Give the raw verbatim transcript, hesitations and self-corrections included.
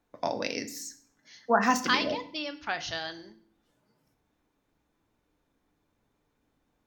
always. Well, it has to be. I Right? get the impression